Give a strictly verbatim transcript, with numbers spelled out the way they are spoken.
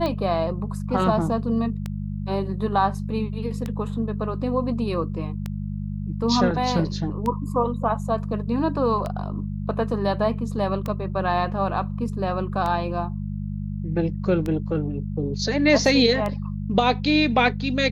है क्या है, बुक्स के हाँ साथ हाँ। साथ उनमें अ, जो लास्ट प्रीवियस क्वेश्चन पेपर होते हैं वो भी दिए होते हैं। तो अच्छा हम अच्छा मैं अच्छा। वो भी सॉल्व साथ साथ करती हूँ ना, तो अ, पता चल जाता है किस लेवल का पेपर आया था और अब किस लेवल का आएगा। बिल्कुल बिल्कुल बिल्कुल सही, नहीं ऐसे सही ही है। तैयारी। बाकी बाकी मैं